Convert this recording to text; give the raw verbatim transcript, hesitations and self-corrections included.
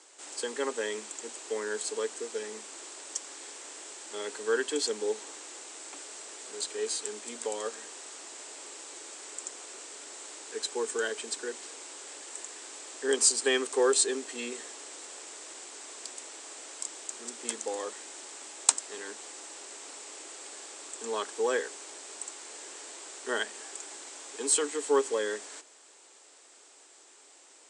Same kind of thing. Hit the pointer, select the thing, uh, convert it to a symbol. In this case, M P bar. Export for ActionScript. Your instance name, of course, M P. M P bar. Enter. And lock the layer. Alright. Insert your fourth layer.